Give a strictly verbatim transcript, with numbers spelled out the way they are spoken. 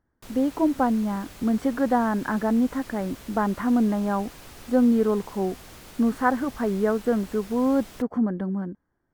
बे कम्पानिया मोनसे गोदान आगाननि थाखाय बान्था मोननायाव जोंनि रलखौ नुसारहोफायैयाव जों जोबोद दुखु मोनदोंमोन।